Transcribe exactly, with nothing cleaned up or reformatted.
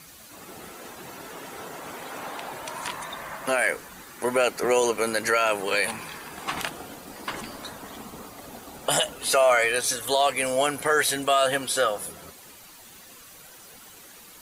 Alright, we're about to roll up in the driveway. Sorry, this is vlogging one person by himself.